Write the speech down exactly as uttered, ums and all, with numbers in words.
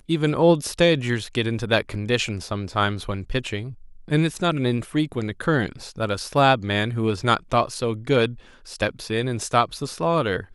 Even old stagers get into that condition sometimes when pitching, and it's not an infrequent occurrence that a slab man who is not thought so good steps in and stops the slaughter.